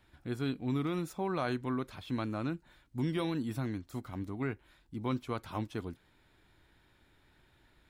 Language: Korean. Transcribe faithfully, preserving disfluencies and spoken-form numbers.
그래서 오늘은 서울 라이벌로 다시 만나는 문경은, 이상민 두 감독을 이번 주와 다음 주에 걸